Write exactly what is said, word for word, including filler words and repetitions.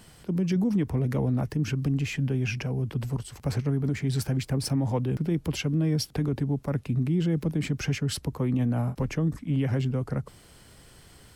To będzie głównie polegało na tym, że będzie się dojeżdżało do dworców. Pasażerowie będą chcieli zostawić tam samochody. Tutaj potrzebne jest tego typu parkingi, żeby potem się przesiąść spokojnie na pociąg i jechać do Krakowa.